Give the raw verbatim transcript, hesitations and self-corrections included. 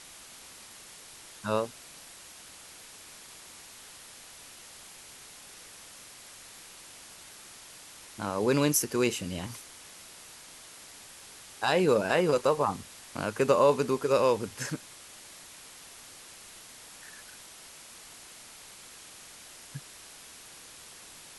آه. آه win win situation يعني. ايوه ايوه طبعا. آه كده قابض وكده قابض.